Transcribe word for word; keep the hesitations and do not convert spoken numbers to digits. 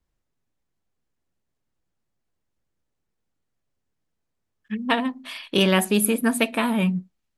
Y las bicis no se caen.